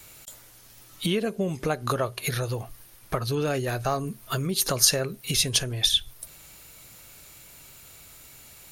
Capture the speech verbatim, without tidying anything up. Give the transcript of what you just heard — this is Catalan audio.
I era com un plat groc i redó, perduda allà dalt enmig del cel i sense més.